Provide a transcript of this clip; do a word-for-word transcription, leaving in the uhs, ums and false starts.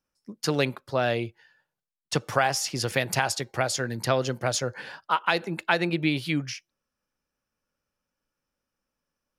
to link play, to press. He's a fantastic presser, an intelligent presser. I, I think I think he'd be a huge